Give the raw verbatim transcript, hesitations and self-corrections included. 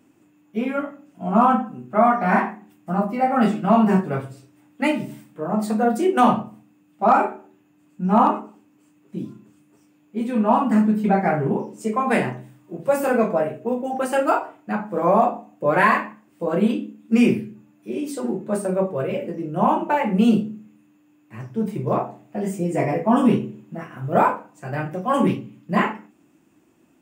इ अण प्रटा प्रणतिरा कोन अछि नम धातु आछि नै कि प्रणत शब्द अछि नम पर नम ती इ जो नम धातु थिबा कारणु से कोन कहला उपसर्ग परे को को उपसर्ग ना प्र परा परि निर ए सब उपसर्ग परे यदि नम बा नि धातु थिबो ताले से जगह रे कोन हुई ना हमरो साधारणतः कोन हुई ना